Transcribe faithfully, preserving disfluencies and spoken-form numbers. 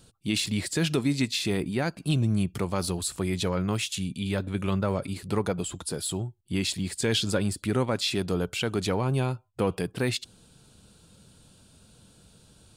Jeśli chcesz dowiedzieć się, jak inni prowadzą swoje działalności i jak wyglądała ich droga do sukcesu, jeśli chcesz zainspirować się do lepszego działania, to te treści